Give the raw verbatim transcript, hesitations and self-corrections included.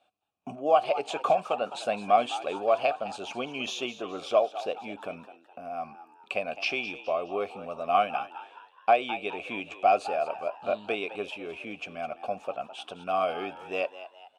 what it's a confidence thing mostly. What happens is when you see the results that you can um, can achieve by working with an owner, A, you get a huge buzz out of it, but B, it gives you a huge amount of confidence to know that